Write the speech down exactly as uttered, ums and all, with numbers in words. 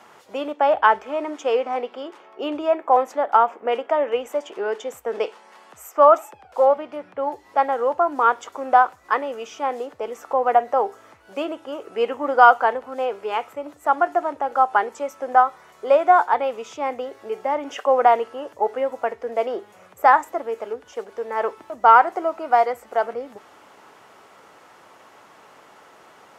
దీనిపై అధ్యయనం చేయడానికి Indian council of medical research యోచిస్తుంది. Spores Covid two తన రూపం మార్చుకుందా అనే విషయాన్ని తెలుసుకోవడంతో దీనికి విరుగుడుగా కనుగొనే వ్యాక్సిన్ సమర్థవంతంగా పనిచేస్తుందా లేదా అనే విషయాన్ని నిర్ధారించుకోవడానికి ఉపయోగపడుతుందని శాస్త్రవేత్తలు చెబుతున్నారు. భారత్లోకి వైరస్ ప్రబలి